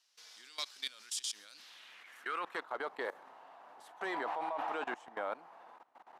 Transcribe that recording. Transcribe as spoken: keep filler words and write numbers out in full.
유르마 클리너를 쓰시면 이렇게 가볍게 스프레이 몇 번만 뿌려주시면